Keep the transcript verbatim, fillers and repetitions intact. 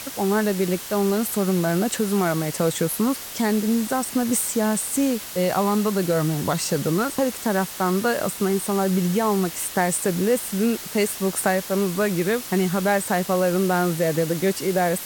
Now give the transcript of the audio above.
onlarla birlikte onların sorunlarına çözüm aramaya çalışıyorsunuz. Kendinizi aslında bir siyasi e, alanda da görmeye başladınız. Her iki taraftan da aslında insanlar bilgi almak isterse bile sizin Facebook sayfanıza girip hani haber sayfalarından ziyade ya da göç idaresi